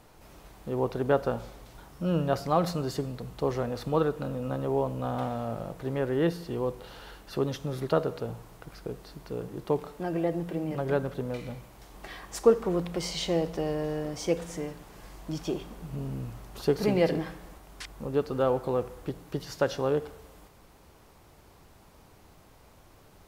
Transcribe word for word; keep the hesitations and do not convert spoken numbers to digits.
И вот ребята ну, не останавливаются на достигнутом, тоже они смотрят на, на него, на примеры есть. И вот сегодняшний результат это, как сказать, это итог. Наглядный пример. Наглядный да? пример, да. Сколько вот посещают э, секции детей? Секции примерно? Детей, ну, где-то, да, около пятисот человек.